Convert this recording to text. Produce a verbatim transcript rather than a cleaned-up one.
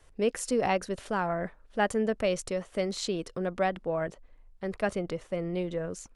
Mix two eggs with flour, flatten the paste to a thin sheet on a breadboard, and cut into thin noodles.